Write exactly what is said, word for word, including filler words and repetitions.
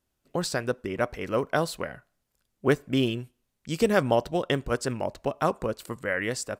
or send the data payload elsewhere. With Beam, you can have multiple inputs and multiple outputs for various steps